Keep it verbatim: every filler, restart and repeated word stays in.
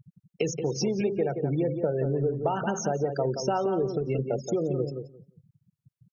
Es posible que la cubierta de nubes bajas haya causado desorientación en los